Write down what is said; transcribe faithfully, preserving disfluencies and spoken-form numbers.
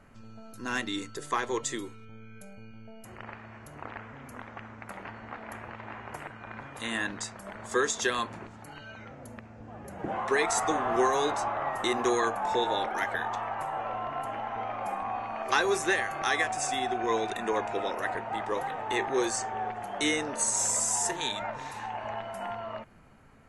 ninety to five oh two. And first jump breaks the world indoor pole vault record. I was there. I got to see the world indoor pole vault record be broken. It was insane.